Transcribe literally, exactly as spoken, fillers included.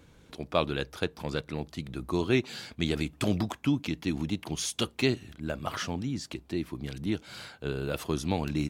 On parle de la traite transatlantique de Gorée, mais il y avait Tombouctou qui était, où vous dites qu'on stockait la marchandise, qui était, il faut bien le dire, euh, affreusement, les